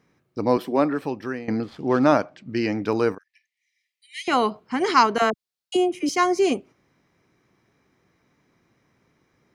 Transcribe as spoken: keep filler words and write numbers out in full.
The most wonderful dreams were not being delivered. 有很好的心去相信